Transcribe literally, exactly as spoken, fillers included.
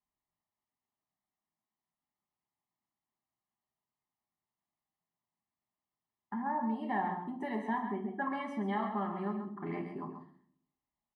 Ah, mira, qué interesante. Yo también he soñado con amigos del colegio.